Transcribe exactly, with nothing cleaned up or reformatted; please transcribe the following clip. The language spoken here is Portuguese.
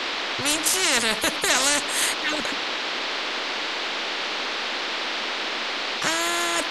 Mentira! Ela, ela... Ah,